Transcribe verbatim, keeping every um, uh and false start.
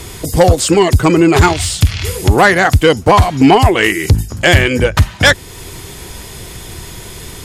Paul Smart coming in the house right after Bob Marley and X.